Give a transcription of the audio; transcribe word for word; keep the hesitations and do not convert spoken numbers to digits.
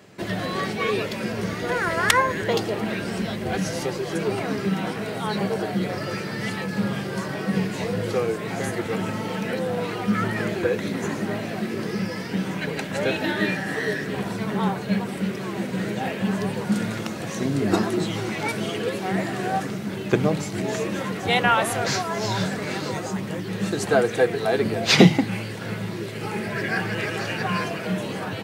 Bacon. That's the sausage, isn't it? So, very good job. Veg. The nonsense. Yeah, no, I saw it before. Should have started taping late again.